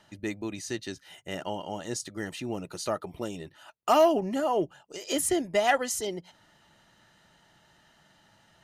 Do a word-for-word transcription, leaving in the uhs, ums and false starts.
these big booty sitches, and on, on Instagram, she want to start complaining. Oh no, it's embarrassing.